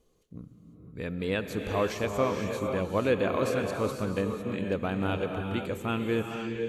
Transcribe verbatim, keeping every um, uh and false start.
Wer mehr zu Paul Scheffer und zu der Rolle der Auslandskorrespondenten in der Weimarer Republik erfahren will,